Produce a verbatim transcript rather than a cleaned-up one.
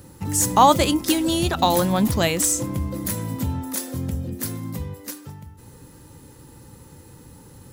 All the ink you need, all in one place.